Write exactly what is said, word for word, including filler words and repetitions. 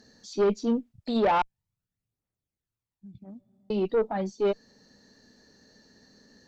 斜金币啊，嗯哼，可以兑换一些